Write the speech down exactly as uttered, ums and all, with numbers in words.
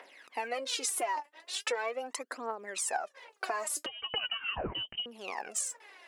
And then she sat, striving to calm herself, clasping hands.